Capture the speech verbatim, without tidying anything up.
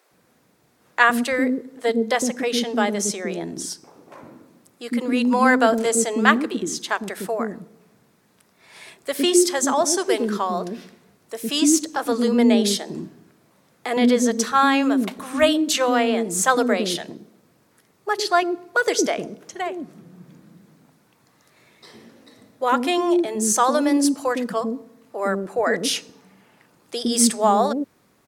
after the desecration by the Syrians. You can read more about this in Maccabees chapter four. The feast has also been called the Feast of Illumination, and it is a time of great joy and celebration, much like Mother's Day today. Walking in Solomon's portico, or porch, the east wall